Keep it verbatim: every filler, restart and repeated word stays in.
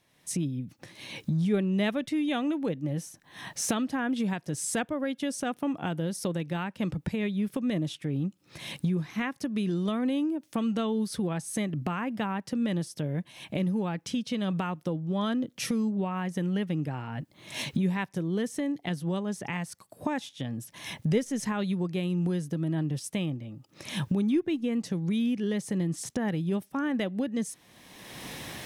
Eve. You're never too young to witness. Sometimes you have to separate yourself from others so that God can prepare you for ministry. You have to be learning from those who are sent by God to minister and who are teaching about the one true, wise, and living God. You have to listen as well as ask questions. This is how you will gain wisdom and understanding. When you begin to read, listen, and study, you'll find that witness